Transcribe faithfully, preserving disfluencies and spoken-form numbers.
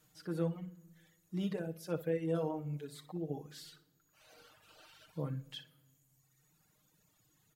gesungen, Lieder zur Verehrung des Gurus. Und